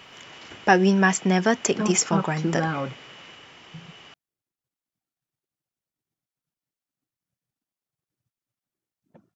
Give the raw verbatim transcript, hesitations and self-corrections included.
But we must never take Don't this for granted. Too loud.